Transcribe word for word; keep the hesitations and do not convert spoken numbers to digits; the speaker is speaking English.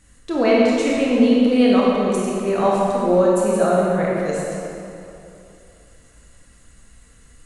to went tripping neatly and optimistically off towards his own breakfast.